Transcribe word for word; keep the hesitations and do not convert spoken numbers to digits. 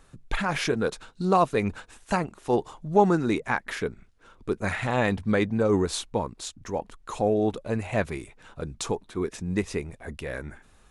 passionate, loving, thankful, womanly action. But the hand made no response, dropped cold and heavy, and took to its knitting again.